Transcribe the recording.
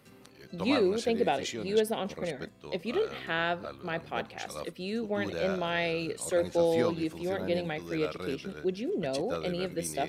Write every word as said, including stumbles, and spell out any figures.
you think about it, you as the entrepreneur, if you didn't have my podcast, if you weren't in my circle, if you weren't getting my free education, would you know any of this stuff